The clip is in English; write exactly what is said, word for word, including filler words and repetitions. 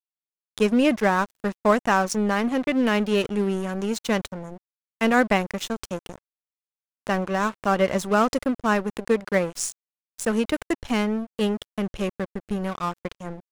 Give me a draft for four thousand nine hundred ninety-eight louis on these gentlemen, and our banker shall take it." Danglars thought it as well to comply with the good grace, so he took the pen, ink, and paper Peppino offered him,